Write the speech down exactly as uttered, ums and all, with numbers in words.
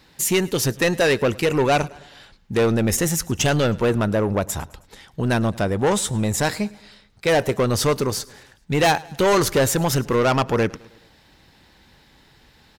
ciento setenta de cualquier lugar de donde me estés escuchando me puedes mandar un WhatsApp, una nota de voz, un mensaje. Quédate con nosotros. Mira, todos los que hacemos el programa por el